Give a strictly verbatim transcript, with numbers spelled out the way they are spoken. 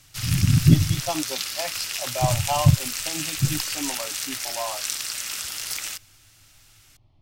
It becomes a text about how intrinsically similar people are.